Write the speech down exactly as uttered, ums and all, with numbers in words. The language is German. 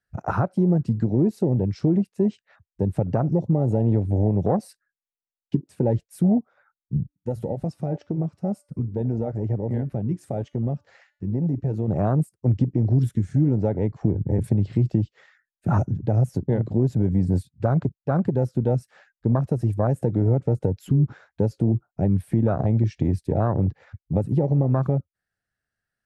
Hat jemand die Größe und entschuldigt sich, dann verdammt nochmal, sei nicht auf dem hohen Ross, gibt vielleicht zu, dass du auch was falsch gemacht hast. Und wenn du sagst, ey, ich habe auf jeden ja. Fall nichts falsch gemacht, dann nimm die Person ernst und gib ihr ein gutes Gefühl und sag, ey, cool, ey, finde ich richtig, da, da hast du ja. eine Größe bewiesen. Danke, danke, dass du das gemacht hast. Ich weiß, da gehört was dazu, dass du einen Fehler eingestehst, ja. Und was ich auch immer mache,